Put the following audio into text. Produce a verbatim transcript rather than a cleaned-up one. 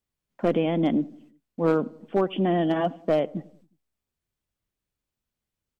put in, and we're fortunate enough that